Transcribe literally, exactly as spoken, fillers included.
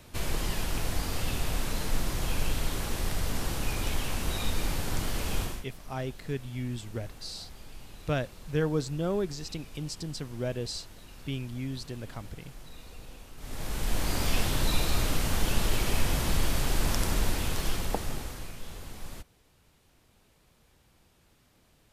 if I could use Redis. But there was no existing instance of Redis being used in the company.